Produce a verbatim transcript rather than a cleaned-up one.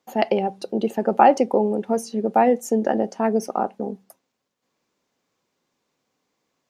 vererbt, und die Vergewaltigungen und häusliche Gewalt sind an der Tagesordnung.